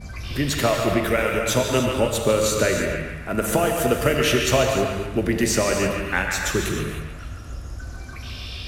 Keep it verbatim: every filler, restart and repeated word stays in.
Champions Cup will be crowned at Tottenham Hotspur Stadium, and the fight for the Premiership title will be decided at Twickenham.